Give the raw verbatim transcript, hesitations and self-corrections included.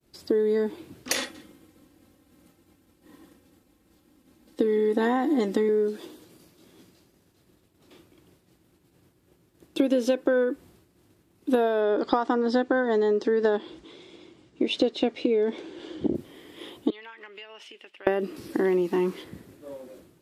through here, through that, and through through the zipper, the cloth on the zipper, and then through the your stitch up here, and you're not going to be able to see the thread or anything.